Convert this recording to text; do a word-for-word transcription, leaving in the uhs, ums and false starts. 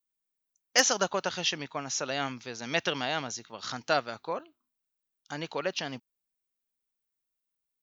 עשר דקות אחרי שמיקול נסע לים, וזה מטר מהים, אז היא כבר חנתה והכל, אני קולט שאני